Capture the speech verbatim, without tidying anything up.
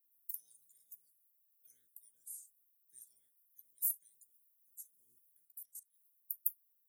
Telangana, Uttar Pradesh, Bihar and West Bengal, and Jammu and Kashmir.